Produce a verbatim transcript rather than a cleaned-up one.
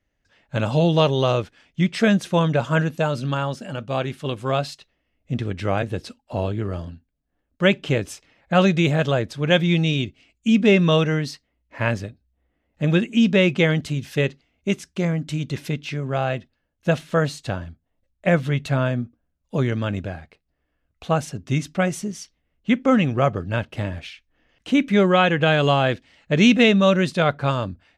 and a whole lot of love, you transformed one hundred thousand miles and a body full of rust into a drive that's all your own. Brake kits, L E D headlights, whatever you need, eBay Motors has it. And with eBay Guaranteed Fit, it's guaranteed to fit your ride the first time, every time, or your money back. Plus, at these prices, you're burning rubber, not cash. Keep your ride or die alive at ebay motors dot com.